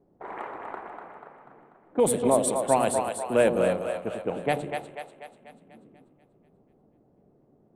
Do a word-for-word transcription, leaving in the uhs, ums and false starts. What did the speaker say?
Of course, it's not a surprising label, just don't get it.